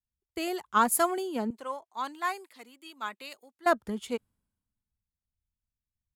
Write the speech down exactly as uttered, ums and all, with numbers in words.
તેલ આસવણી યંત્રો ઓનલાઈન ખરીદી માટે ઉપલબ્ધ છે.